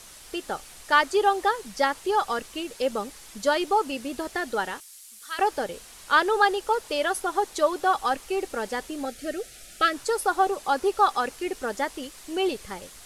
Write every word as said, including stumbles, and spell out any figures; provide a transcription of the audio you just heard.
ସ୍ଥିତ କାଜିରଙ୍ଗା ଜାତୀୟ ଅର୍କିଡ୍ ଏବଂ ଜୈବ ବିବିଧତା ଦ୍ୱାରା ଭାରତରେ ଆନୁମାନିକ ତେରଶହ ଚଉଦ ଅର୍କିଡ୍ ପ୍ରଜାତି ମଧ୍ୟରୁ ପାଞ୍ଚଶହରୁ ଅଧିକ ଅର୍କିଡ୍ ପ୍ରଜାତି ମିଳିଥାଏ।